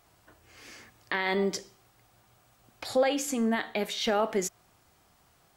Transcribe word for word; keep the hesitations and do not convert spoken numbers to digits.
And placing that F sharp is